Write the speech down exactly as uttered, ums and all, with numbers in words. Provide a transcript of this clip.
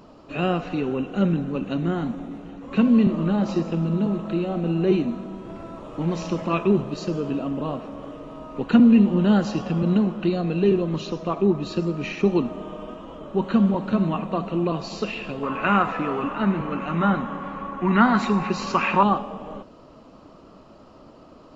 العافية والأمن والأمان. كم من أناس يتمنون قيام الليل وما استطاعوه بسبب الأمراض، وكم من أناس يتمنون قيام الليل وما استطاعوه بسبب الشغل، وكم وكم وأعطاك الله الصحة والعافية والأمن والأمان. أناس في الصحراء